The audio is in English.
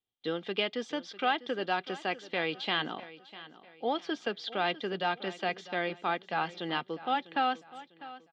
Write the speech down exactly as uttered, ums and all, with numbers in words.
Don't forget to subscribe to the Doctor Sex Fairy channel. Also subscribe to the Doctor Sex Fairy podcast on Apple Podcasts,